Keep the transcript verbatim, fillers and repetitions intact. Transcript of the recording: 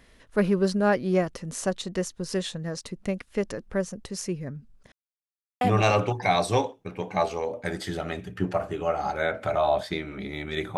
for he was not yet in such a disposition as to think fit at present to see him. Non era il tuo caso, il tuo caso è decisamente più particolare, però sì, mi, mi ricordo